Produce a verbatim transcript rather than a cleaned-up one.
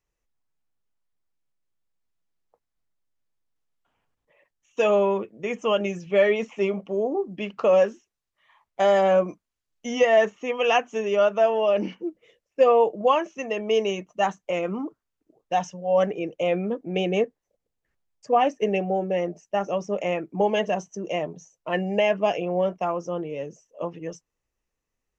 So this one is very simple because, um, yeah, similar to the other one. So once in a minute, that's M. That's one in M, minute. Twice in a moment, that's also M. Moment has two M's. And never in one thousand years, obviously.